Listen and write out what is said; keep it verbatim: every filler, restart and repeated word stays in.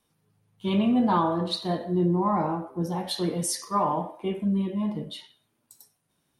Gaining the knowledge that Nenora was actually a Skrull gave them the advantage.